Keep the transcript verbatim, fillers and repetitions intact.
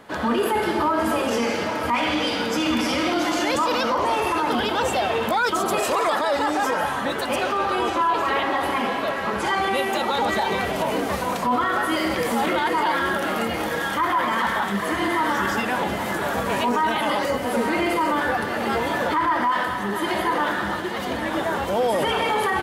森崎浩二選手、最近チーム集合写真のご名様に当選者の成功ページをご覧ください。こちらです。小松すず様、原田みつる様、小松すぐる様、原田みつる様。続いての